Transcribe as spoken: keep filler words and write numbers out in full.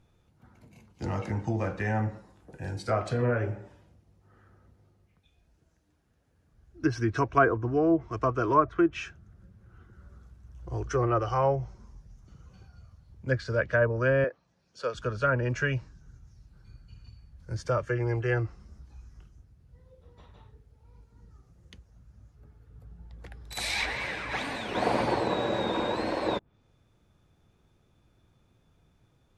then I can pull that down and start terminating. This is the top plate of the wall above that light switch. I'll drill another hole next to that cable there, so it's got its own entry, and start feeding them down.